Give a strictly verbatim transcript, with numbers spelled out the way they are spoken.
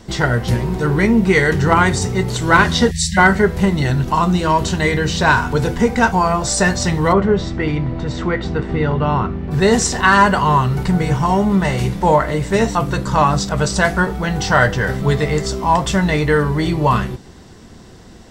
Charging, the ring gear drives its ratchet starter pinion on the alternator shaft, with a pickup coil sensing rotor speed to switch the field on. This add-on can be homemade for a fifth of the cost of a separate wind charger with its alternator rewind.